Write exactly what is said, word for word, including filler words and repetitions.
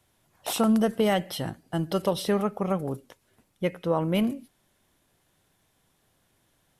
Són de peatge en tot el seu recorregut i actualment